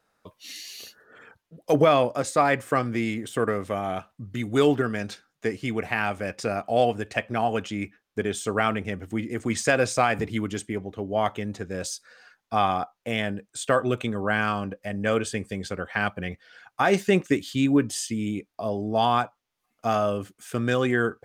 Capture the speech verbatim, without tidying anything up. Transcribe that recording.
Well, aside from the sort of uh, bewilderment that he would have at uh, all of the technology that is surrounding him, if we if we set aside that he would just be able to walk into this uh, and start looking around and noticing things that are happening, I think that he would see a lot of familiar